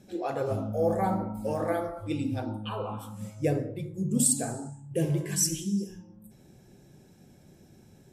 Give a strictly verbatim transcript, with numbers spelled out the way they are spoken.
itu adalah orang-orang pilihan Allah yang dikuduskan dan dikasihinya.